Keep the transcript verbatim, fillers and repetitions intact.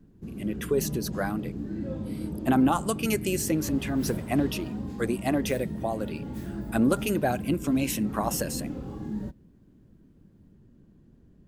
And a twist is grounding. And I'm not looking at these things in terms of energy or the energetic quality. I'm looking about information processing.